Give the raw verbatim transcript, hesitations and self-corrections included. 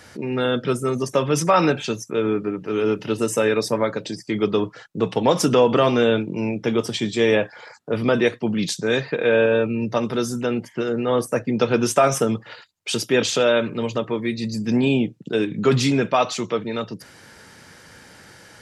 prezydent został wezwany przez prezesa Jarosława Kaczyńskiego do, do pomocy, do obrony tego, co się dzieje w mediach publicznych. Pan prezydent no, z takim trochę dystansem przez pierwsze, no, można powiedzieć, dni, godziny patrzył pewnie na to,